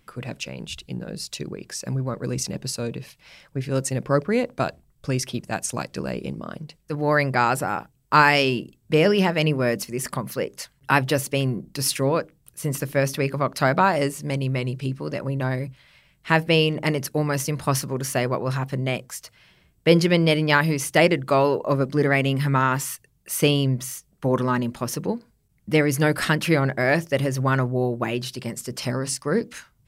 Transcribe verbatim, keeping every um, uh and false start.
could have changed in those two weeks. And we won't release an episode if we feel it's inappropriate, but please keep that slight delay in mind. The war in Gaza. I barely have any words for this conflict. I've just been distraught since the first week of October, as many, many people that we know have been, and it's almost impossible to say what will happen next. Benjamin Netanyahu's stated goal of obliterating Hamas seems borderline impossible. There is no country on earth that has won a war waged against a terrorist group.